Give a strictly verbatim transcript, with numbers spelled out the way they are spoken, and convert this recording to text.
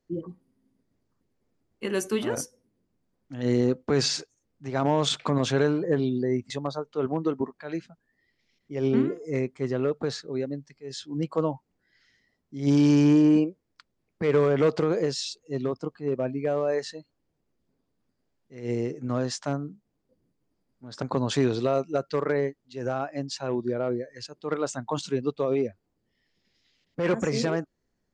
Bien. ¿Y los A ver, tuyos? eh, pues digamos, conocer el, el edificio más alto del mundo, el Burj Khalifa, y el ¿Mm? eh, que ya lo, pues obviamente que es un icono. Y, pero el otro es, el otro que va ligado a ese, eh, no es tan, no es tan conocido, es la, la Torre Jeddah en Saudi Arabia. Esa torre la están construyendo todavía, pero ¿Ah, sí? precisamente